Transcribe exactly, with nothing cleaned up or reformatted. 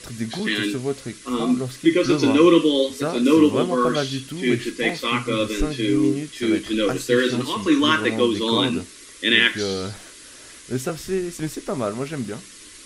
C'est sur votre écran um, because it's a notable, it's a notable verse to, to take stock of and to, to, to notice. There is an awfully lot that goes on in Acts. Mais ça c'est, c'est pas mal, moi j'aime bien.